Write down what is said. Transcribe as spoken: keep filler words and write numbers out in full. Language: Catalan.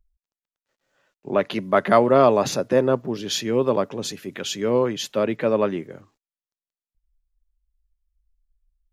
L'equip va caure a la setena posició de la classificació històrica de la lliga.